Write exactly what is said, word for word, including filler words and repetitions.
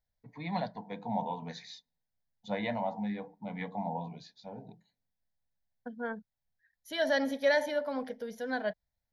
Fui y me la topé como dos veces. O sea, ella nomás me dio, me vio como dos veces, ¿sabes? De que, Ajá. Sí, o sea, ni siquiera ha sido como que tuviste una